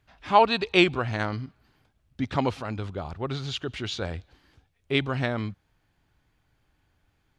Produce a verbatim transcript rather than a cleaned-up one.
How did Abraham become a friend of God? What does the scripture say? Abraham